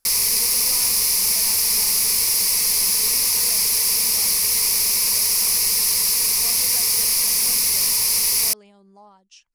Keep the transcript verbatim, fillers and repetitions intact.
Lodge.